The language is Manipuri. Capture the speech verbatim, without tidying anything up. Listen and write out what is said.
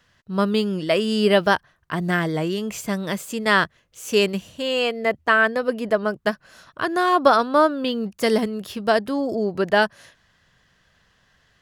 ꯃꯃꯤꯡ ꯂꯩꯔꯕ ꯑꯅꯥ ꯂꯥꯢꯌꯦꯡꯁꯪ ꯑꯁꯤꯅ ꯁꯦꯟ ꯍꯦꯟꯅ ꯇꯥꯟꯅꯕꯒꯤꯗꯃꯛꯇ ꯑꯅꯥꯕ ꯑꯃ ꯃꯤꯡ ꯆꯜꯍꯟꯈꯤꯕ ꯑꯗꯨ ꯎꯕꯗ